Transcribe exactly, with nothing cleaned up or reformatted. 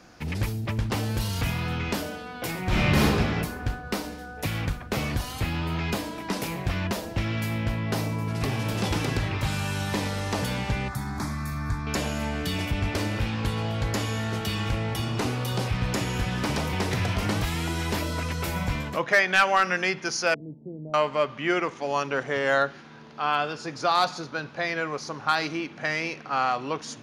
Okay, now we're underneath the seventy-two Nova, beautiful under here. Uh, this exhaust has been painted with some high heat paint, uh, looks